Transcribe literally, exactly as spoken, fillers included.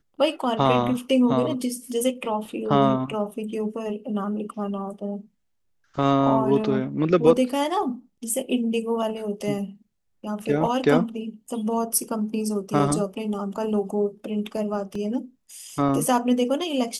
वही कॉर्पोरेट हाँ गिफ्टिंग हो गई ना, हाँ जिस जैसे ट्रॉफी हो गई, हाँ ट्रॉफी के ऊपर नाम लिखवाना होता है। हाँ, और वो तो है मतलब वो बहुत। देखा है ना, जैसे इंडिगो वाले होते हैं, या फिर क्या और क्या? कंपनी, सब बहुत सी कंपनीज होती हाँ है हाँ जो अपने नाम का लोगो प्रिंट करवाती है ना। हाँ जैसे आपने देखो ना,